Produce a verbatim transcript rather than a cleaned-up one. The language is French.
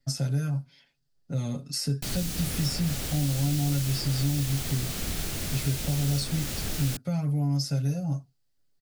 salaire, heu, c'est très difficile de prendre vraiment la décision vu que je vais par la suite ne pas avoir un salaire